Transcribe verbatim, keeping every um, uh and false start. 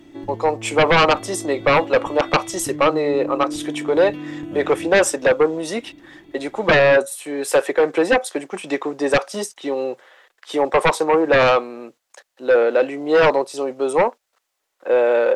Donc, quand tu vas voir un artiste, mais que par exemple la première partie c'est pas un, un artiste que tu connais, mais qu'au final c'est de la bonne musique, et du coup bah tu, ça fait quand même plaisir parce que du coup tu découvres des artistes qui ont qui ont pas forcément eu la la, la lumière dont ils ont eu besoin, euh,